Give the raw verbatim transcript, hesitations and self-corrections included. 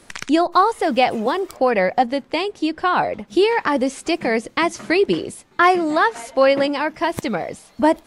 You'll also get one quarter of the thank you card. Here are the stickers as freebies. I love spoiling our customers, but